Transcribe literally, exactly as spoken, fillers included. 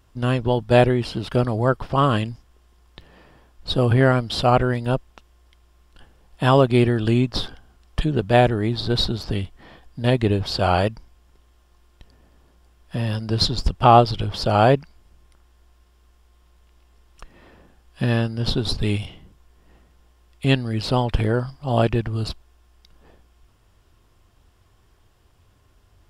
nine volt batteries is going to work fine. So here I'm soldering up alligator leads to the batteries. This is the negative side, and this is the positive side, and this is the end result here. All I did was